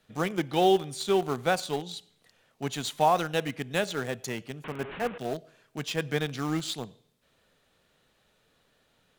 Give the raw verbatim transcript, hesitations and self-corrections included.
Bring the gold and silver vessels which his father Nebuchadnezzar had taken from the temple which had been in Jerusalem.